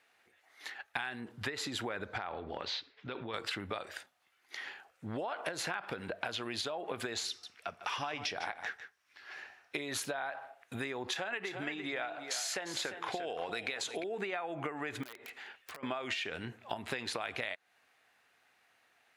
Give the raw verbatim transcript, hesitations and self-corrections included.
And this is where the power was that worked through both. What has happened as a result of this hijack is that the alternative, alternative media, media center, center core, core that gets all the algorithmic promotion on things like X